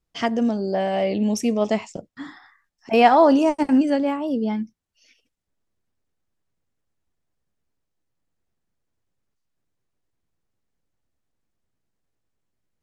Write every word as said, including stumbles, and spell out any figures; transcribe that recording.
لحد ما ال- المصيبة تحصل. هي اه ليها ميزة ليها عيب يعني.